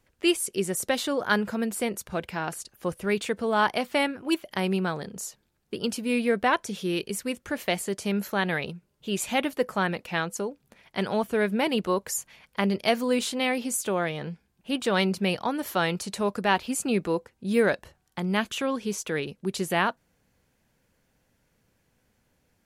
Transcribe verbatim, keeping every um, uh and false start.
This is a special Uncommon Sense podcast for three R R R F M with Amy Mullins. The interview you're about to hear is with Professor Tim Flannery. He's head of the Climate Council, an author of many books, and an evolutionary historian. He joined me on the phone to talk about his new book, Europe, A Natural History, which is out